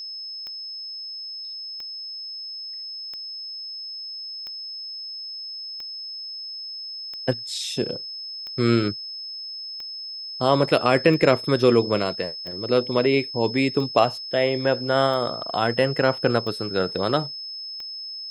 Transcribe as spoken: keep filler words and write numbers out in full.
अच्छा। हम्म। हाँ मतलब आर्ट एंड क्राफ्ट में जो लोग बनाते हैं, मतलब तुम्हारी एक हॉबी, तुम पास टाइम में अपना आर्ट एंड क्राफ्ट करना पसंद करते हो, है ना?